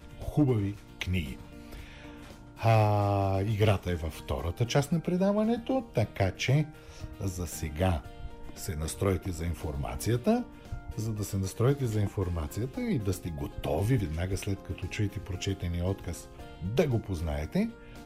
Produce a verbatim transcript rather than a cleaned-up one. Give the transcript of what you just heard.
хубави книги. А, играта е във втората част на предаването, така че за сега се настройте за информацията. За да се настроите за информацията и да сте готови веднага след като чуете прочетения отказ да го познаете,